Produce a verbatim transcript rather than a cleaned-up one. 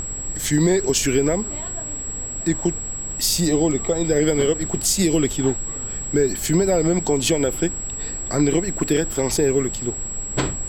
Fumer au Suriname, il coûte six euros le quand il arrive en Europe, il coûte six euros le kilo. Mais fumer dans les mêmes conditions en Afrique, en Europe, il coûterait trente-cinq euros le kilo.